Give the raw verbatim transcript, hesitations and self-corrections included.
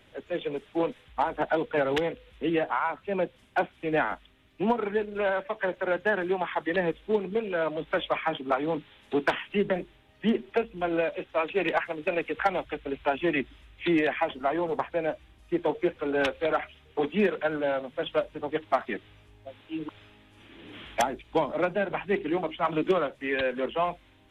تنجم تكون معناتها القيروان هي عاصمه الصناعه. نمر لفقره الرادار اليوم حبيناها تكون من مستشفى حاجب العيون وتحديدا في قسم الاستاجيري. احنا مازلنا كي دخلنا القسم الاستاجيري في حاجب العيون وبحثنا في توفيق الفارح مدير المستشفى في توفيق التعقيد. بون الرادار بحذاك اليوم باش نعملوا دوره في الارجونس